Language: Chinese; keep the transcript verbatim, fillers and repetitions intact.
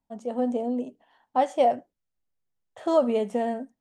结婚典礼，而且特别真。